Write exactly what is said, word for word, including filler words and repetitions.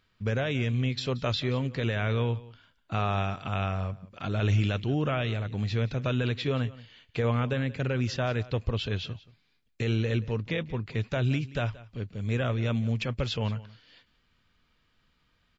¿verdad? Y es mi exhortación que le hago a, a, a la legislatura y a la Comisión Estatal de Elecciones, que van a tener que revisar estos procesos. El, el por qué, porque estas listas, pues, pues mira, había muchas personas